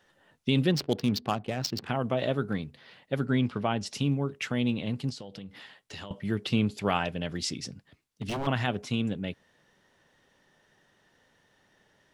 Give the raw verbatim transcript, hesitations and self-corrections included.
The Invincible Teams podcast is powered by Evergreen. Evergreen provides teamwork, training, and consulting to help your team thrive in every season. If you want to have a team that makes